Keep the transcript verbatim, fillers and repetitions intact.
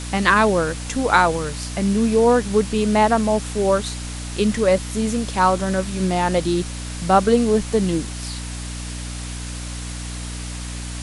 an hour, two hours, and New York would be metamorphosed into a seething cauldron of humanity, bubbling with the news.